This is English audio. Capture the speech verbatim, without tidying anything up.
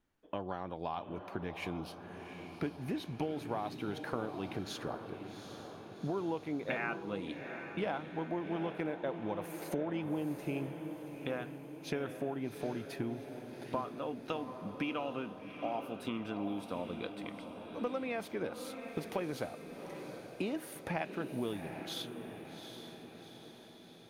around a lot with predictions, but this Bulls roster is currently constructed. We're looking at badly. Yeah, we're, we're, we're looking at, at what, a forty-win team? Yeah. Say they're forty and forty-two. But they'll they'll beat all the awful teams and lose to all the good teams. But let me ask you this. Let's play this out. If Patrick Williams